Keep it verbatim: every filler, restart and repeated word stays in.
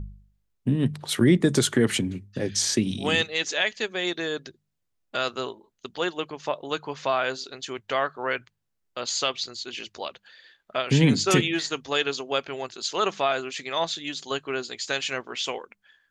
Mm, let's read the description. Let's see. When it's activated, uh, the the blade liquefi liquefies into a dark red uh, substance, such as blood. Uh, she can Mm, still t use the blade as a weapon once it solidifies, but she can also use the liquid as an extension of her sword.